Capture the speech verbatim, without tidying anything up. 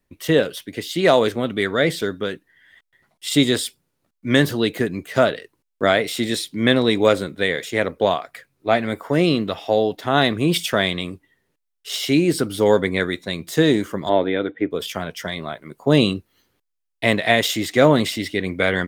tips because she always wanted to be a racer, but she just mentally couldn't cut it, right? She just mentally wasn't there. She had a block. Lightning McQueen, the whole time he's training, she's absorbing everything too from all the other people that's trying to train Lightning McQueen. And as she's going, she's getting better and